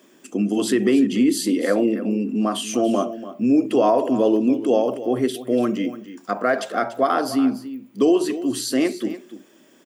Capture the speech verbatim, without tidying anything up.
Como você bem disse, é um, um, uma soma muito alta, um valor muito alto, corresponde a, prática, a quase doze por cento